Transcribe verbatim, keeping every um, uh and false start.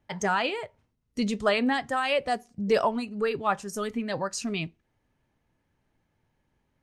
A diet? Did you blame that diet? That's the only Weight Watchers, the only thing that works for me.